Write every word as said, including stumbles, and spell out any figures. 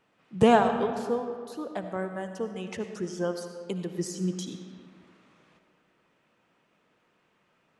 There are also two environmental nature preserves in the vicinity.